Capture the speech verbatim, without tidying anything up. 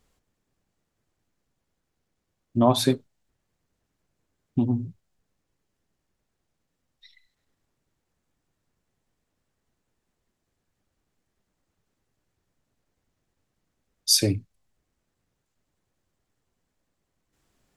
No, sí. Ujú. Sí.